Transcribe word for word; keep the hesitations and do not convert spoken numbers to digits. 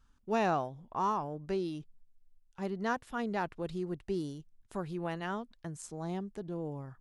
Well, I'll be—" I did not find out what he would be, for he went out and slammed the door.